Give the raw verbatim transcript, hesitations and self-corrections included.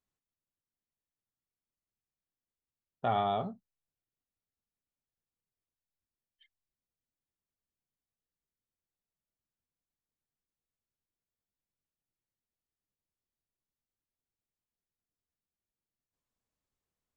Tá.